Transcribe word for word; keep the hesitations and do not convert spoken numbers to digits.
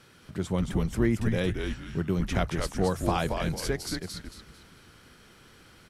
Chapters one, two, and three. Today, we're doing chapters four, five, and six.